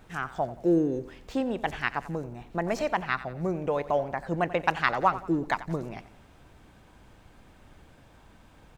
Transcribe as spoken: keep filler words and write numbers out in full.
ปัญหาของกูที่มีปัญหากับมึงไงมันไม่ใช่ปัญหาของมึงโดยตรงแต่คือมันเป็นปัญหาระหว่างกูกับมึงไง